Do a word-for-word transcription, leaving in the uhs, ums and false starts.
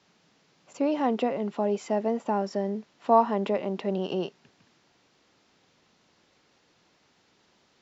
three hundred and forty seven thousand four hundred and twenty eight